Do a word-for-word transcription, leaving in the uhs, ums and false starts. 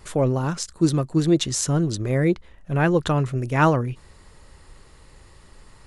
Before last, Kuzma Kuzmich's son was married, and I looked on from the gallery.